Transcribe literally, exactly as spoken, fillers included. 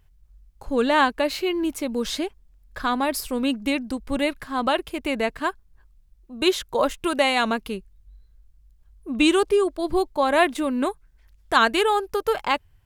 খোলা আকাশের নীচে বসে খামার শ্রমিকদের দুপুরের খাবার খেতে দেখা বেশ কষ্ট দেয় আমাকে। বিরতি উপভোগ করার জন্য তাঁদের অন্তত এক